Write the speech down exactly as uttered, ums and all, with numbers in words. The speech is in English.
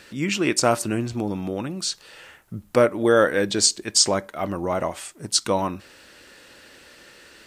Usually it's afternoons more than mornings, but where it just, it's like I'm a write-off. It's gone.